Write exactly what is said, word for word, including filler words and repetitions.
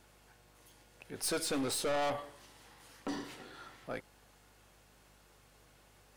It sits in the saw like